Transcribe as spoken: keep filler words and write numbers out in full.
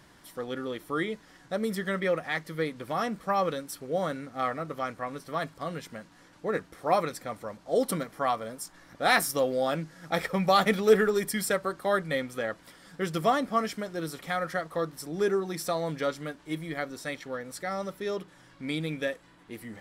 for literally free. That means you're going to be able to activate Divine Providence one, or not Divine Providence, Divine Punishment. Where did Providence come from? Ultimate Providence. That's the one. I combined literally two separate card names there. There's Divine Punishment, that is a counter trap card that's literally Solemn Judgment if you have the Sanctuary in the Sky on the field, meaning that if you